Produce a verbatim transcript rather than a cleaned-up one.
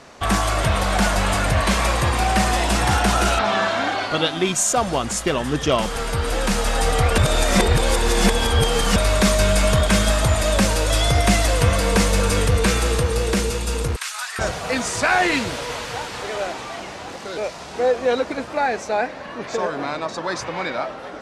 But at least someone's still on the job. Insane! Look, yeah, look at this flyer, Si. Sorry, man, that's a waste of money, that.